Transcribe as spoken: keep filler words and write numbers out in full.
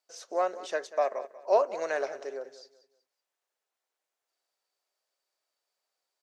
Swan y Jack Sparrow, o ninguna de las anteriores.